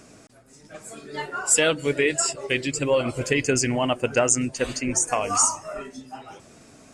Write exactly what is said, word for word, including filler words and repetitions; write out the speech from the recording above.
Serve with it vegetables and potatoes in one of a dozen tempting styles.